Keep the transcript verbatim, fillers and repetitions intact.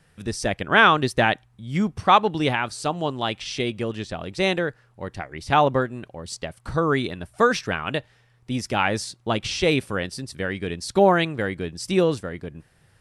the second round is that you probably have someone like Shai Gilgeous-Alexander or Tyrese Halliburton or Steph Curry in the first round. These guys, like Shai, for instance, very good in scoring, very good in steals, very good in